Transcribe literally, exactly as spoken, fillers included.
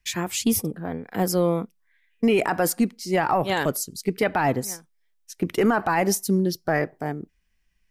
scharf schießen können. Also nee, aber es gibt ja auch ja. trotzdem. Es gibt ja beides. Ja. Es gibt immer beides, zumindest bei beim